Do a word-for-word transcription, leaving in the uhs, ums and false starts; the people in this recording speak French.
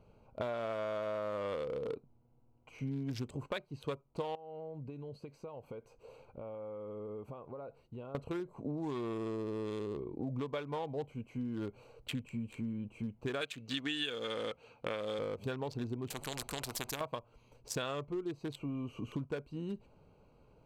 Euh, tu, je trouve pas qu'il soit tant dénoncé que ça en fait. Euh, enfin voilà, il y a un truc où, euh, où globalement, bon, tu, tu, tu, tu, tu, tu t'es là, tu te dis oui, euh, euh, finalement c'est les émotions qui comptent, et cetera. Enfin, c'est un peu laissé sous, sous, sous le tapis.